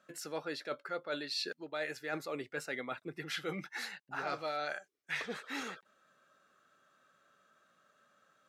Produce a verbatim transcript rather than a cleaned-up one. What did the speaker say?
letzte Woche, ich glaube körperlich, wobei es, wir haben es auch nicht besser gemacht mit dem Schwimmen, ja. aber